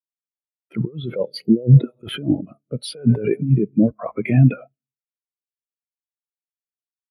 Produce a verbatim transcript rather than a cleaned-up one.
The Roosevelts loved the film, but said that it needed more propaganda.